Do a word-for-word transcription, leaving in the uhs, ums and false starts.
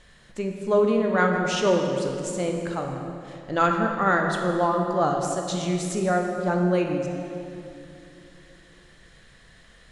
thing floating around her shoulders of the same color, and on her arms were long gloves such as you see our young ladies